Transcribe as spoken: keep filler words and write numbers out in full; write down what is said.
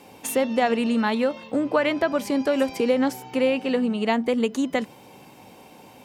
C E P de abril y mayo, un cuarenta por ciento de los chilenos cree que los inmigrantes le quitan